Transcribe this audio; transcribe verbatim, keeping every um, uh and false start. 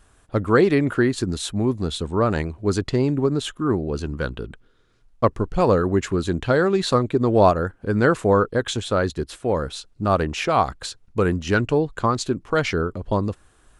A great increase in the smoothness of running was attained when the screw was invented. A propeller which was entirely sunk in the water and therefore exercised its force, not in shocks, but in gentle, constant pressure upon the